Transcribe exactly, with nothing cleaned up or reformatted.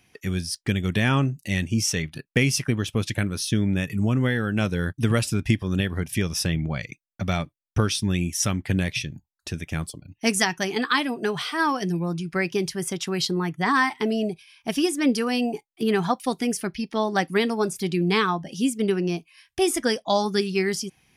it was going to go down, and he saved it. Basically, we're supposed to kind of assume that in one way or another, the rest of the people in the neighborhood feel the same way about personally some connection to the councilman. Exactly. And I don't know how in the world you break into a situation like that. I mean, if he's been doing, you know, helpful things for people like Randall wants to do now, but he's been doing it basically all the years he's